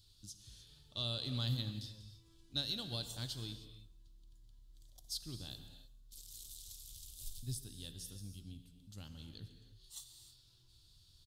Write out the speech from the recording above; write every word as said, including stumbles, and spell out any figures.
uh, in my hand. Now, you know what? Actually, screw that. This, yeah, this doesn't give me drama either.